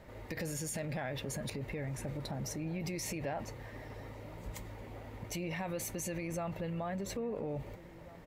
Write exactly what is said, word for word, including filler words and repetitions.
because it's the same character essentially appearing several times. So you do see that. Do you have a specific example in mind at all, or?